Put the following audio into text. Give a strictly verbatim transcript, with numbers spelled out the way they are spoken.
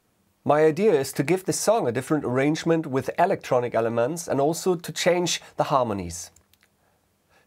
My idea is to give this song a different arrangement with electronic elements and also to change the harmonies.